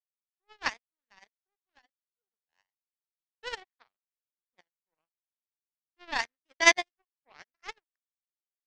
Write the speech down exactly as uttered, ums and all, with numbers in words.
说来就来，说不来就来，最好提前说，不然你给大家一个活儿，哪有